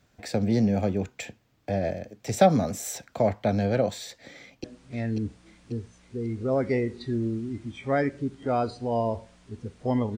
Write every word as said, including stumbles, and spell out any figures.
som vi nu har gjort eh, tillsammans, kartan över oss. And if they relegate it to, if you try to keep God's law, it's a form of